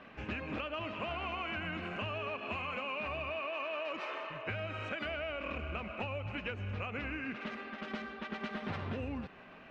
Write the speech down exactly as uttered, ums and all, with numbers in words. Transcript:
Страны.